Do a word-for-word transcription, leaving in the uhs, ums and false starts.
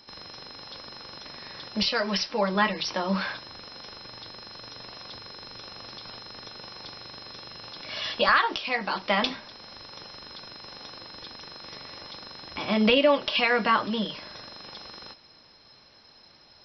I'm sure it was four letters, though. Yeah, I don't care about them. And they don't care about me.